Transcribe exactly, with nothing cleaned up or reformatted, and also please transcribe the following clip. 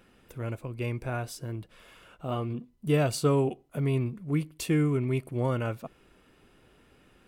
through N F L Game Pass. And um, yeah, so, I mean, week two and week one, I've